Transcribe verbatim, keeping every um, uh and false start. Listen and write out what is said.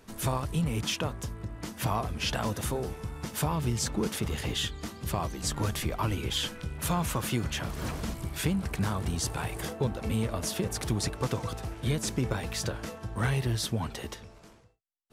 Fahr in die Stadt. Fahr am Stau davon. Fahr, weil es gut für dich ist. Fahr, weil es gut für alle ist. Fahr for Future. Find genau dein Bike unter mehr als vierzigtausend Produkten. Jetzt bei Bikester. Riders Wanted.